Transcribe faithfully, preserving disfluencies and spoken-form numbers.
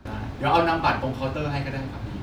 เดี๋ยวเอานำบัตรตรงเคาน์เตอร์ให้ก็ได้ครับ